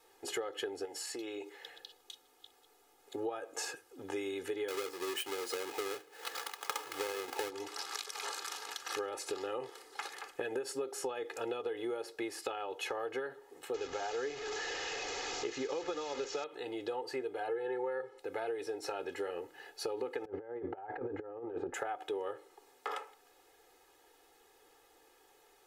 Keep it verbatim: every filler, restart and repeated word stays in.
instructions and see what the video resolution is on here. Very important for us to know. And this looks like another U S B style charger for the battery. If you open all this up and you don't see the battery anywhere, the battery's inside the drone. So look in the very back of the drone, there's a trap door.